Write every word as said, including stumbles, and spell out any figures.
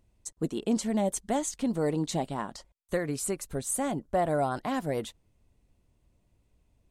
with the Internet's best converting checkout. thirty-six percent better on average.